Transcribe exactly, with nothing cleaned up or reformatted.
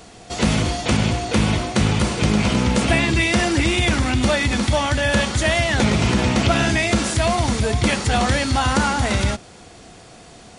Standing here and waiting for the chance, burning soul, the guitar in my